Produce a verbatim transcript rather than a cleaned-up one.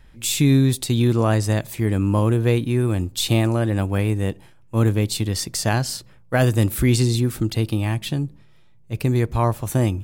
choose to utilize that fear to motivate you and channel it in a way that motivates you to success rather than freezes you from taking action, it can be a powerful thing.